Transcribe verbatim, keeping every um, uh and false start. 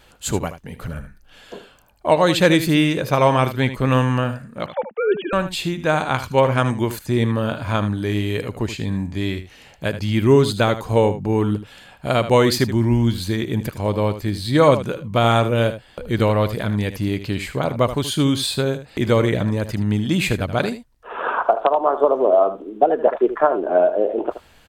صحبت میکنن. آقای شریفی سلام عرض میکنم. چی در اخبار هم گفتیم حمله کشنده دیروز در کابل باعث بروز انتقادات زیاد بر ادارات امنیتی کشور به خصوص اداره امنیت ملی شده. بله سلام عرض بله دقیقاً